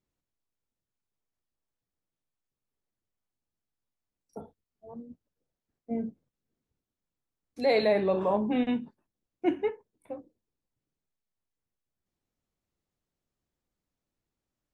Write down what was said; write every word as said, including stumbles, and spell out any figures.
صح. مم. لا اله الا الله. مم.